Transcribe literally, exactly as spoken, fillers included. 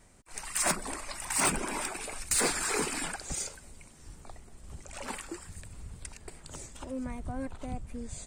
Oh my god, that fish.